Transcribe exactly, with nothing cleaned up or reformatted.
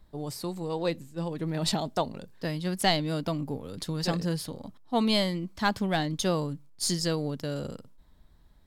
我舒服的位置之后，我就没有想要动了。对，就再也没有动过了，除了上厕所。后面他突然就指着我的